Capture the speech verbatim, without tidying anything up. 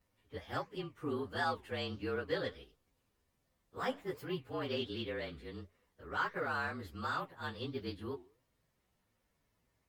to help improve valve train durability. Like the three point eight liter engine, the rocker arms mount on individual